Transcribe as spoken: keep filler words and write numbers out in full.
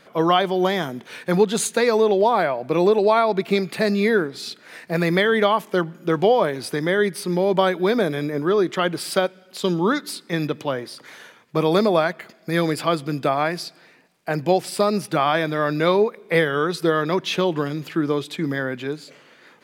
arrival land, and we'll just stay a little while. But a little while became ten years, and they married off their, their boys. They married some Moabite women and, and really tried to set some roots into place. But Elimelech, Naomi's husband, dies, and both sons die, and there are no heirs. There are no children through those two marriages.